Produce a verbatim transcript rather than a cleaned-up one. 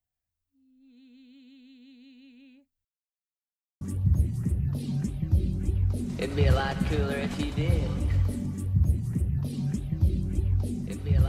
It'd be a lot cooler if you did. It'd be a lot